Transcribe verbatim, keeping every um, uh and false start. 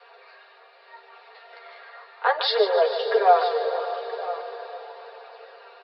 Анжела, игра.